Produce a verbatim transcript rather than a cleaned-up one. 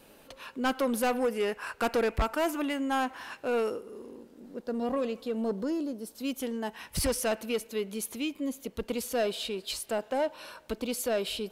На том заводе, который показывали на в этом ролике, мы были, действительно, все соответствует действительности, потрясающая чистота, потрясающая